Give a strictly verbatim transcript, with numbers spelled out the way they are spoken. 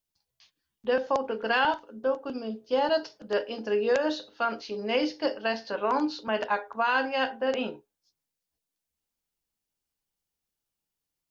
De fotograaf dokumintearret de ynterieurs fan Sjineeske restaurants mei de akwaria deryn.